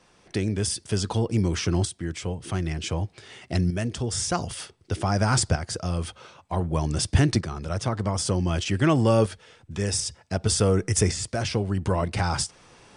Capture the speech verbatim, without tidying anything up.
this physical, emotional, spiritual, financial, and mental self, the five aspects of our wellness pentagon that I talk about so much. You're going to love this episode. It's a special rebroadcast.